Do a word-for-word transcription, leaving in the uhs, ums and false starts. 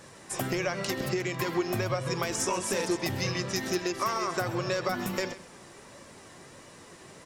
Here I keep hearing they will never see my sunset. So be till infinity, I will never